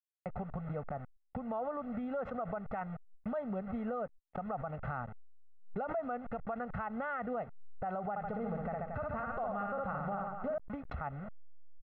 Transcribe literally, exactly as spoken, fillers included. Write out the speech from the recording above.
คนคนเดียวกันคุณหมอวรุณดีเลิศสำหรับวันจันทร์ไม่เหมือนดีเลิศสำหรับวันอังคารและไม่เหมือนกับวันอังคารหน้าด้วยแต่ละวันจะไม่เหมือนกันคำถามต่อมาก็ถามว่าแล้วดิฉัน